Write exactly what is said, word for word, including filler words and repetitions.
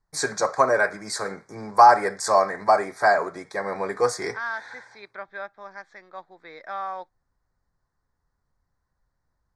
Il Giappone era diviso in, in varie zone, in vari feudi, chiamiamoli così. Ah, sì, sì, proprio epoca Sengoku. Oh,